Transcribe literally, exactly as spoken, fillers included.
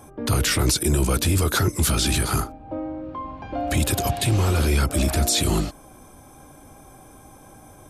Deutschlands innovativer Krankenversicherer, bietet optimale Rehabilitation.